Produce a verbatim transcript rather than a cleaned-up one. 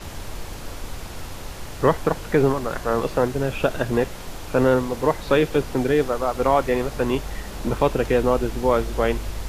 رحت رحت كذا مرة، احنا اصلا عندنا شقة هناك، فانا لما بروح صيف في اسكندرية بقى بقعد يعني مثلا ايه بفترة كده، نقعد اسبوع اسبوعين.